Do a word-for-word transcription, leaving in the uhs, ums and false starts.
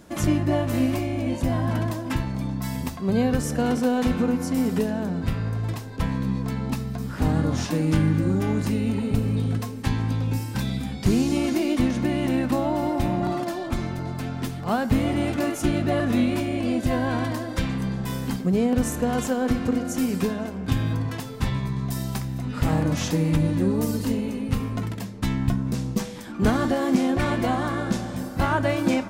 Тебя видят, мне рассказали про тебя хорошие люди. Ты не видишь берегов, а берега тебя видят. Мне рассказали про тебя хорошие люди. Надо, не надо, падай, не